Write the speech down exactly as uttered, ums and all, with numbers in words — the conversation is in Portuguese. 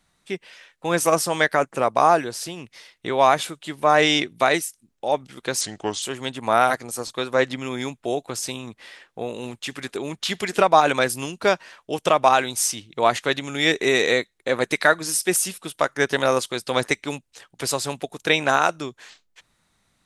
que com relação ao mercado de trabalho, assim, eu acho que vai, vai, óbvio que assim, com o surgimento de máquinas, essas coisas vai diminuir um pouco, assim, um, um tipo de, um tipo de trabalho, mas nunca o trabalho em si. Eu acho que vai diminuir, é, é, é, vai ter cargos específicos para determinadas coisas, então vai ter que um- o pessoal ser um pouco treinado